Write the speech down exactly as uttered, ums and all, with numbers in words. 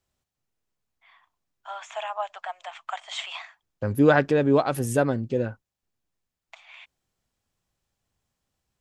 اه الصراحة برضه جامدة، فكرتش فيها. كان في واحد كده بيوقف الزمن كده.